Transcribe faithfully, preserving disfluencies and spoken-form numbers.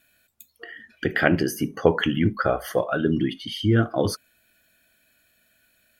Bekannt ist die Pokljuka vor allem durch die hier ausgestellten